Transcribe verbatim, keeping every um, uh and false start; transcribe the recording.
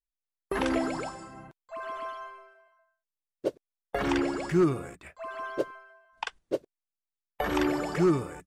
Good. Good.